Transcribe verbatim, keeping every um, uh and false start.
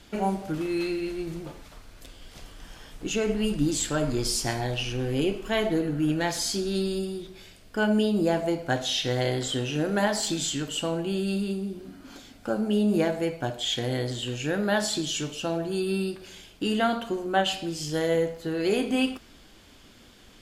Plus. Je lui dis soyez sage et près de lui m'assis. Comme il n'y avait pas de chaise, je m'assis sur son lit. Comme il n'y avait pas de chaise, je m'assis sur son lit. Il en trouve ma chemisette et des